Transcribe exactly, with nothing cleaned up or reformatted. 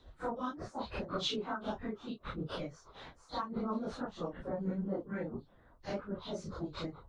For one second, as she held up her cheek to be kissed, standing on the threshold of her moonlit room, Edward hesitated.